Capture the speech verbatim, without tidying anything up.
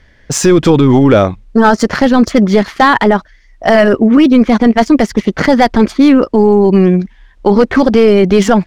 C'est autour de vous, là. Non, c'est très gentil de dire ça. Alors, euh, oui, d'une certaine façon, parce que je suis très attentive au, au retour des, des gens.